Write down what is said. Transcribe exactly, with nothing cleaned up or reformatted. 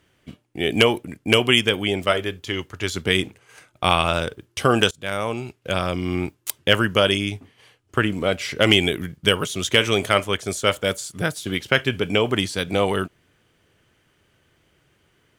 no nobody that we invited to participate uh, turned us down. Um, everybody pretty much, I mean, there were some scheduling conflicts and stuff. That's that's to be expected, but nobody said no. We're